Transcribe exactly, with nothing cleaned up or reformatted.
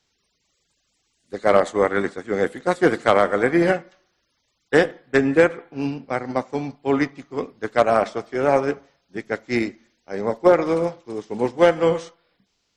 de cara á súa realización e eficacia, de cara á galería, é vender un armazón político de cara á sociedade, de que aquí hai un acuerdo, todos somos buenos,